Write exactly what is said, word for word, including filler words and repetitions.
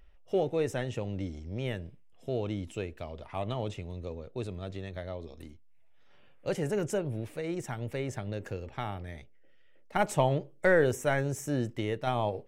货柜三雄里面获利最高的。好，那我请问各位，为什么它今天开高走低？而且这个振幅非常非常的可怕呢，它从二三四跌到